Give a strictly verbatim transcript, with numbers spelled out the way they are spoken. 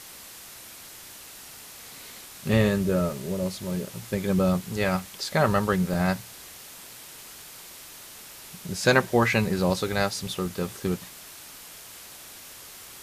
And uh, what else am I thinking about? Yeah, just kind of remembering that. The center portion is also going to have some sort of depth to it.